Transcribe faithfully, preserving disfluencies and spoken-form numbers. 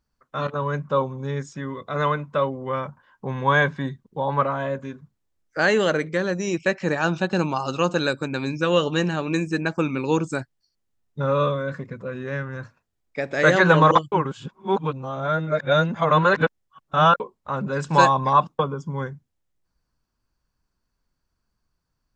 انا وانت ومنيسي وانا وانت و... وموافي وعمر عادل. ايوه الرجاله دي، فاكر يا عم؟ فاكر المحاضرات اللي كنا بنزوغ منها وننزل ناكل من الغرزه؟ اه يا اخي كانت ايام يا اخي. كانت فاكر ايام لما والله. رحنا ورشوه كنا كان حرام لك. آه، عند ف... اسمه عم عبد ولا اسمه ايه؟